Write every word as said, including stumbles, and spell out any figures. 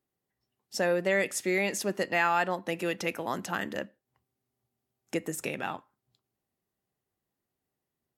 So they're experienced with it now. I don't think it would take a long time to get this game out.